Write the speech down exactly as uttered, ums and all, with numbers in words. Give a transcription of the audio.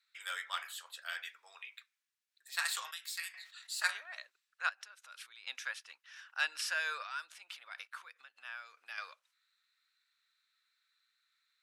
even though he might have shot it early in the morning. Does that sort of make sense? So, yeah, that does. That's really interesting. And so I'm thinking about equipment now. Now,